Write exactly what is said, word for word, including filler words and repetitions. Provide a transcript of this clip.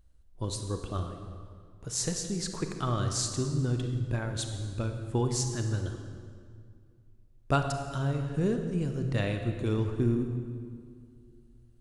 was the reply. But Cecily's quick eyes still noted embarrassment in both voice and manner. "But I heard the other day of a girl who..."